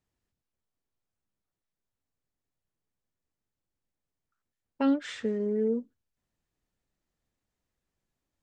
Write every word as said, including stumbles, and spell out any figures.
当时